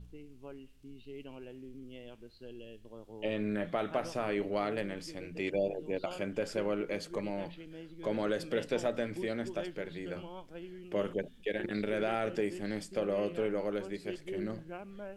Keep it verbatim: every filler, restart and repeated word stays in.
En Nepal pasa igual en el sentido de que la gente se vuelve, es como, como les prestes atención estás perdido, porque quieren enredar, te dicen esto, lo otro y luego les dices que no.